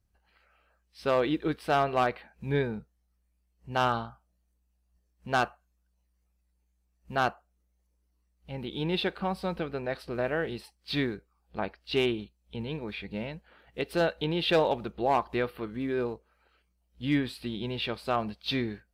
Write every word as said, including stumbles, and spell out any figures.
So it would sound like nu, na, not, not. And the initial consonant of the next letter is ju, like J in English again. It's an initial of the block, therefore we will use the initial sound ju